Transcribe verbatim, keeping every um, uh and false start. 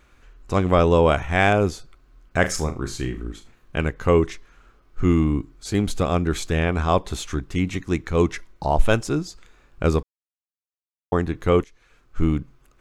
Tagovailoa has excellent receivers and a coach who seems to understand how to strategically coach offenses as a oriented coach who